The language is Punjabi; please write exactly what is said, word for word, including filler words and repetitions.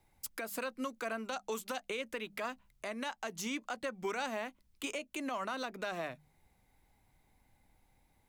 ਕਸਰਤ ਨੂੰ ਕਰਨ ਦਾ ਉਸ ਦਾ ਇਹ ਤਰੀਕਾ ਇੰਨਾ ਅਜੀਬ ਅਤੇ ਬੁਰਾ ਹੈ ਕਿ ਇਹ ਘਿਣਾਉਣਾ ਲੱਗਦਾ ਹੈ।